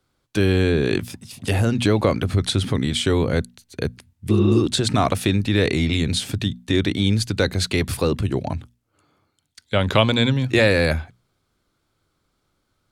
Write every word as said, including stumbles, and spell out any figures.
Det, jeg havde en joke om det på et tidspunkt i et show, at, at vi er nødt til snart at finde de der aliens, fordi det er jo det eneste, der kan skabe fred på jorden. Ja, en common enemy? Ja, ja, ja.